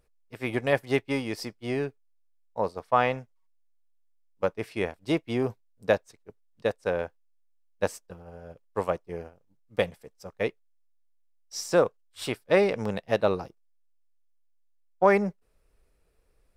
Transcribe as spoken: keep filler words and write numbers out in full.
If you don't have G P U, use C P U, also fine. But if you have G P U, that's that's a that's the provide you benefits. Okay. So Shift A, I'm gonna add a light point.